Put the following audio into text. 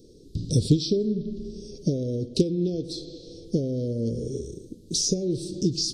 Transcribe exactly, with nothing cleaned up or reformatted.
A fission uh, cannot uh, self-express